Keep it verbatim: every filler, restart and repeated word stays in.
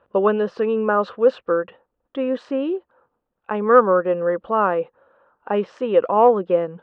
But when the Singing Mouse whispered, "Do you see?" I murmured in reply, "I see it all again."